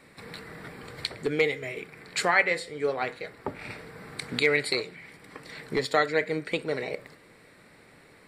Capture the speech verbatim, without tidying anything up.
The Minute Maid. Try this and you'll like it. Guaranteed. Your Star Trek and pink lemonade.